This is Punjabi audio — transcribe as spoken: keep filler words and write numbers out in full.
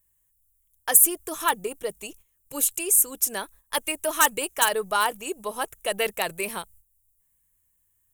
ਅਸੀਂ ਤੁਹਾਡੇ ਪ੍ਰਤੀ ਪੁਸ਼ਟੀ ਸੂਚਨਾ ਅਤੇ ਤੁਹਾਡੇ ਕਾਰੋਬਾਰ ਦੀ ਬਹੁਤ ਕਦਰ ਕਰਦੇ ਹਾਂ।